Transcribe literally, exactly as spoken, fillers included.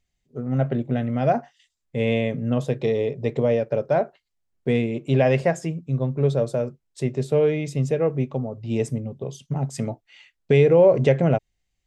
una película animada, eh, no sé qué, de qué vaya a tratar, eh, y la dejé así, inconclusa. O sea, si te soy sincero, vi como diez minutos máximo, pero ya que me la